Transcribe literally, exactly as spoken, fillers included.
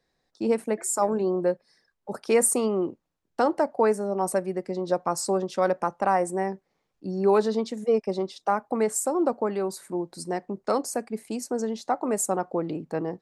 Que reflexão linda. Porque, assim, tanta coisa da nossa vida que a gente já passou, a gente olha para trás, né? E hoje a gente vê que a gente está começando a colher os frutos, né? Com tanto sacrifício, mas a gente está começando a colheita, né?